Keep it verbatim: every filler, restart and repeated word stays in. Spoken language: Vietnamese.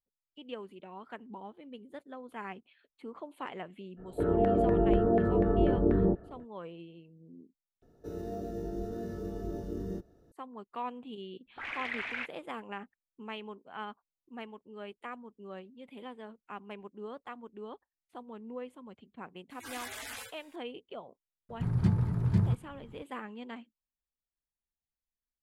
cái điều gì đó gắn bó với mình rất lâu dài, chứ không phải là vì một số lý do này, lý do kia, xong rồi xong rồi con thì con thì cũng dễ dàng là mày một à, mày một người tao một người, như thế là giờ à, mày một đứa tao một đứa, xong rồi nuôi, xong rồi thỉnh thoảng đến thăm nhau. Em thấy kiểu uầy, tại sao lại dễ dàng như này?